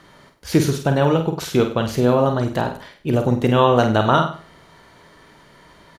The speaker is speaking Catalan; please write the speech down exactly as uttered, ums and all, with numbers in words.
Si suspeneu la cocció quan sigueu a la meitat i la continueu l'endemà,